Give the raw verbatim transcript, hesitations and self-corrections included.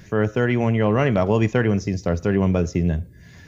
for a thirty-one-year-old running back. Well, he'll be thirty-one when the season starts, thirty-one by the season end.